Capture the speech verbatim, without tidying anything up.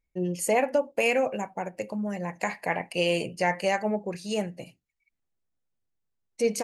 el cerdo, pero la parte como de la cáscara, que ya queda como crujiente.